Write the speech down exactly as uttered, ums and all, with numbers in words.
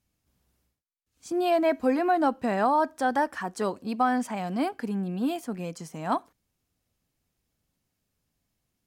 신예은의 볼륨을 높여요. 어쩌다 가족. 이번 사연은 그린님이 소개해주세요.